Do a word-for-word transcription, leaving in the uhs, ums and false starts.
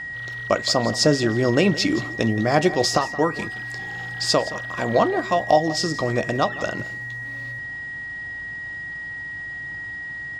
But if someone says your real name to you, then your magic will stop working. So, I wonder how all this is going to end up then.